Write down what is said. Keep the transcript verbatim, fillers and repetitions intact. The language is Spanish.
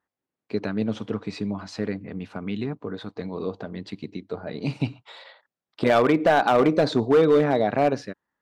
que también nosotros quisimos hacer en, en mi familia, por eso tengo dos también chiquititos ahí, que ahorita, ahorita su juego es agarrarse